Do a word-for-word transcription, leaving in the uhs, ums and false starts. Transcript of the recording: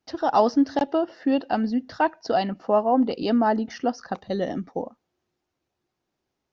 Die untere Außentreppe führt am Südtrakt zu einem Vorraum der ehemaligen Schlosskapelle empor.